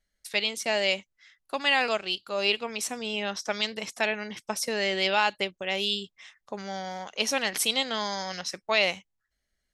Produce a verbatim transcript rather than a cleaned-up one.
experiencia de comer algo rico, ir con mis amigos, también de estar en un espacio de debate por ahí, como eso en el cine no, no se puede.